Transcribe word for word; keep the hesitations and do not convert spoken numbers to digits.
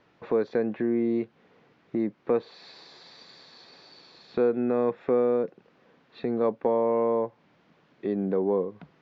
For a century, he personified Singapore in the world.